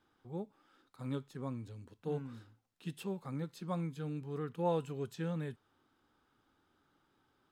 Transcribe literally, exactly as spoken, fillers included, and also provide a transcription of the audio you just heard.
그리고 강력지방정부 또 음. 기초강력지방정부를 도와주고 지원해